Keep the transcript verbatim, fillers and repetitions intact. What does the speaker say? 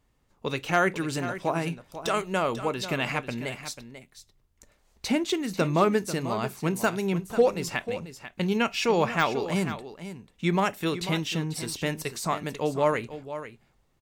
or the characters in the play don't know what is going to happen next. Tension is the moments in life when something important is happening, and you're not sure how it will end. You might feel tension, suspense, excitement, or worry.